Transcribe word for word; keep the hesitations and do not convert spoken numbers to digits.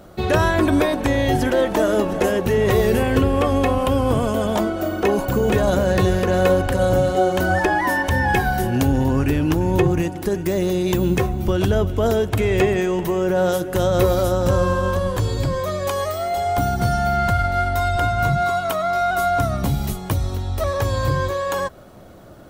दांड में देजड़ डब दे रणो ओको व्याल राका मोरे मोरे तगेयुम पलपके उबराका